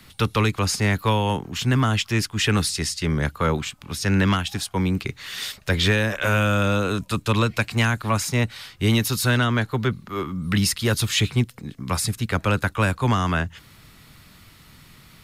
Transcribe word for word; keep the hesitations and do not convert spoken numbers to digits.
to tolik vlastně jako, už nemáš ty zkušenosti s tím, jako jo, už prostě nemáš ty vzpomínky. Takže uh, to, tohle tak nějak vlastně je něco, co je nám jakoby blízký a co všichni vlastně v té kapele takhle jako máme.